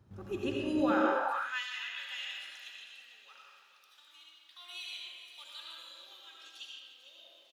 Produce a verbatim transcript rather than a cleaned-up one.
ก็ผิดที่กูอ่ะ